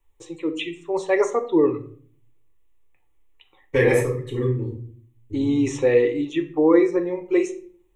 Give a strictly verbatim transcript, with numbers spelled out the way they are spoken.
assim, que eu tive foi um Sega Saturno, Pega né? essa Saturno. Isso, é. E depois ali um Play,